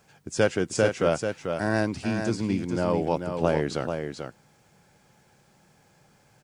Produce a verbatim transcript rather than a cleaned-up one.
et cetera, et cetera, et cetera, and he and doesn't he even doesn't know even what know the players what the are. Players are.